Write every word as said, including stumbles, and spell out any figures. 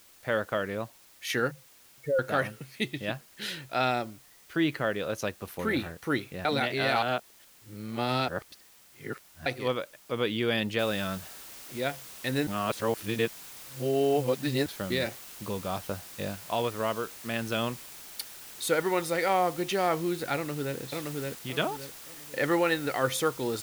Pericardial. Sure. Pericardial. Yeah. um, Precardial. That's like before pre, your heart. Pre. Yeah. Uh, yeah. Uh, Ma here. Like what, about, what about Evangelion? Yeah. And then oh, throw it. Oh, from yeah. Golgotha. Yeah. All with Robert Manzone. So everyone's like, "Oh, good job." Who's? I don't know who that is. I don't know who that is. You don't? don't? Everyone in the, our circle is